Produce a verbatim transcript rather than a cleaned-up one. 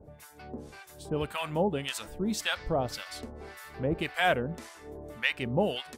Silicone molding is a three-step process. Make a pattern, make a mold,